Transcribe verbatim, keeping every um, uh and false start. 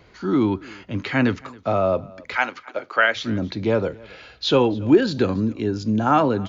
true and kind of uh, kind of uh, crashing them together. So wisdom is knowledge